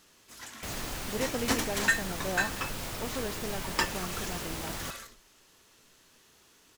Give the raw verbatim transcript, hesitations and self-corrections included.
Gure politika gintzen ordea, oso bestelako joko antzematen da.